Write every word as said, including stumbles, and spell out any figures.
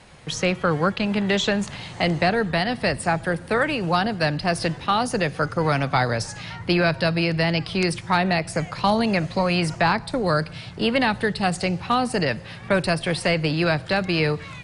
safer working conditions and better benefits after thirty-one of them tested positive for coronavirus. The U F W then accused Primex of calling employees back to work even after testing positive. Protesters say the U F W